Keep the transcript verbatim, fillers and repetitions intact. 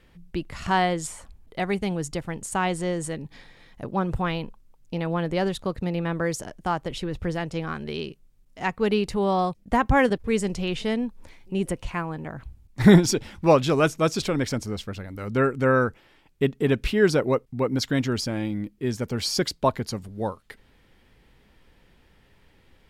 because everything was different sizes. And at one point, you know, one of the other school committee members thought that she was presenting on the equity tool. That part of the presentation needs a calendar. Well, Jill, let's let's just try to make sense of this for a second, though. There, there, it, it appears that what, what Miz Granger is saying is that there's six buckets of work.